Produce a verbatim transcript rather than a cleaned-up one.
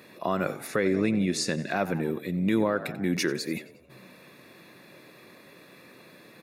on Frelinghuysen Avenue in Newark, New Jersey.